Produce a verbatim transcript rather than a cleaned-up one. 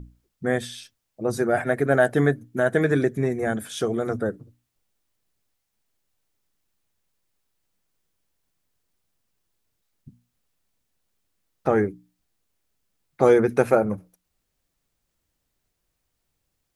ماشي خلاص، يبقى احنا كده نعتمد نعتمد الاتنين يعني في الشغلانة بتاعتنا. طيب. طيب اتفقنا.